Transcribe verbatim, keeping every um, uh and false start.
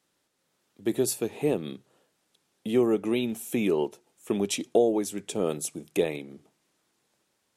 Because for him, you're a green field from which he always returns with game.